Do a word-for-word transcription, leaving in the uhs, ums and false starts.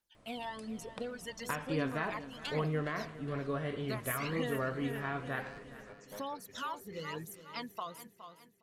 And there was a After you have that on your Mac, you want to go ahead and your downloads or wherever you have that false positives and false